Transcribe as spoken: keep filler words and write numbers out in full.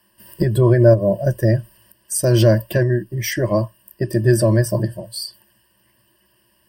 Et dorénavant à terre, Saja, Camus et Shura étaient désormais sans défense.